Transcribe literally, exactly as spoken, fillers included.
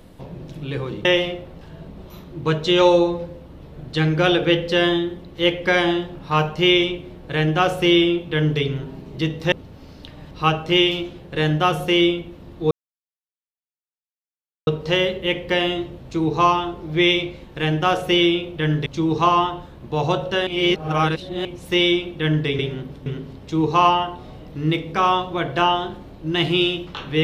लिखो जी, बच्चिओ जंगल विच एक हाथी रहिंदा सी डंडी, जिथे हाथी रहिंदा सी उत्थे एक चूहा भी रहिंदा सी डंडी। चूहा बहुत सी डंडी, चूहा निक्का वड्डा नहीं